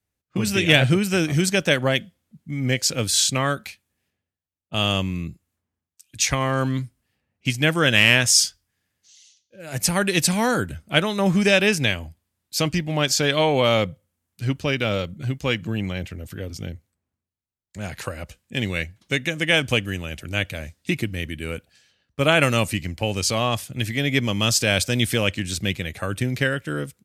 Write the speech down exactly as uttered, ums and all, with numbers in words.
Who's the, the yeah? Who's the who's got that right mix of snark, um, charm? He's never an ass. It's hard. It's hard. I don't know who that is now. Some people might say, "Oh, uh, who played uh, who played Green Lantern?" I forgot his name. Ah, crap. Anyway, the the guy that played Green Lantern, that guy, he could maybe do it, but I don't know if he can pull this off. And if you're going to give him a mustache, then you feel like you're just making a cartoon character of